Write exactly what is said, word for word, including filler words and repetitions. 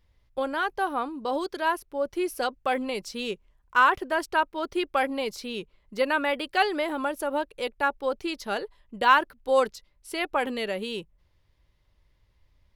ओना तँ हम बहुत रास पोथीसब पढ़ने छी, आठ दसटा पोथी पढ़ने छी जेना मेडिकलमे हमरसभक एकटा पोथी छल डार्क पोर्च से पढ़ने रही।